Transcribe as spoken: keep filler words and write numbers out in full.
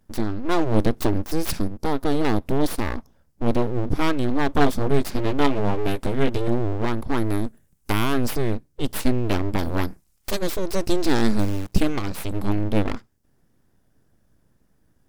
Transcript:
讲，那我的总资产大概要有多少，我的 百分之五 年化报酬率才能让我每个月领有五万块呢？答案是一千两百万。这个数字听起来很天马行空，对吧？